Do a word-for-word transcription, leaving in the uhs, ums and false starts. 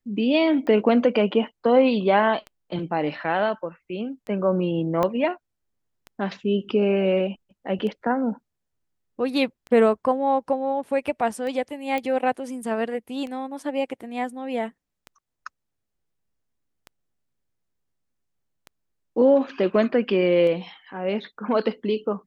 Bien, te cuento que aquí estoy ya emparejada por fin. Tengo mi novia, así que aquí estamos. Oye, pero ¿cómo, cómo fue que pasó? Ya tenía yo rato sin saber de ti, no, no sabía que tenías novia. Uf, te cuento que, a ver, ¿cómo te explico?